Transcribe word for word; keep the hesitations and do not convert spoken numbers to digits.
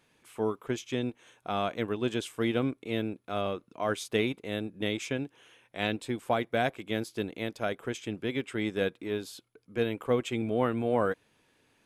for Christian uh, and religious freedom in uh, our state and nation, and to fight back against an anti-Christian bigotry that is been encroaching more and more.